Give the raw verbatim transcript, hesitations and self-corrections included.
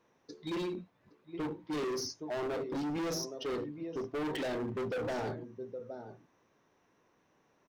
spill took place on a previous trip to Portland with the band.